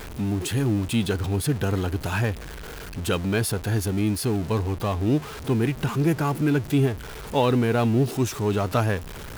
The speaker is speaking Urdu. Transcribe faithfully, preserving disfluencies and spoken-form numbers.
مجھے اونچی جگہوں سے ڈر لگتا ہے۔ جب میں سطح زمین سے اوپر ہوتا ہوں تو میری ٹانگیں کانپنے لگتی ہیں اور میرا منہ خشک ہو جاتا ہے۔